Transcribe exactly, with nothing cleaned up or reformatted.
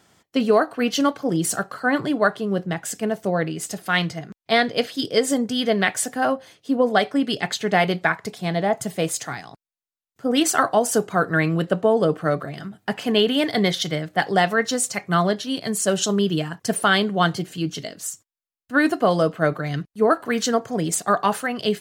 The York Regional Police are currently working with Mexican authorities to find him, and if he is indeed in Mexico, he will likely be extradited back to Canada to face trial. Police are also partnering with the BOLO program, a Canadian initiative that leverages technology and social media to find wanted fugitives. Through the BOLO program, York Regional Police are offering a